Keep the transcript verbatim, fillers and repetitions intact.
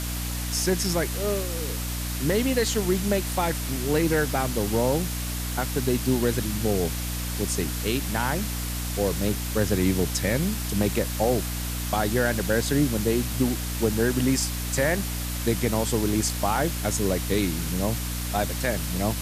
Six is like, ugh. Maybe they should remake five later down the road after they do Resident Evil, let's say eight, nine, or make Resident Evil ten to make it, oh, five year anniversary. When they do, when they release ten, they can also release five as a like, hey, you know, five and ten, you know.